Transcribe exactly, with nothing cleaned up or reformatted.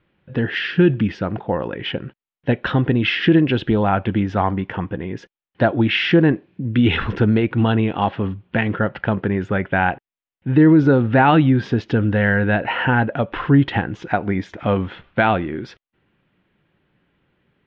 there should be some correlation, that companies shouldn't just be allowed to be zombie companies, that we shouldn't be able to make money off of bankrupt companies like that. There was a value system there that had a pretense, at least, of values.